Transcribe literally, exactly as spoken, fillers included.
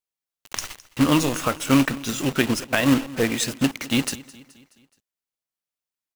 In unserer Fraktion gibt es übrigens ein belgisches Mitglied,